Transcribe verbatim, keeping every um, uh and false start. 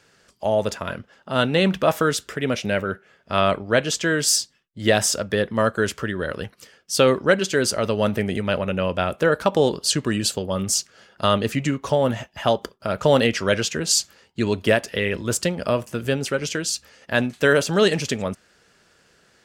all the time. Uh, named buffers, pretty much never. Uh, registers, yes, a bit. Markers, pretty rarely. So registers are the one thing that you might want to know about. There are a couple super useful ones. Um, if you do colon help uh, colon H registers, you will get a listing of the V I M's registers, and there are some really interesting ones.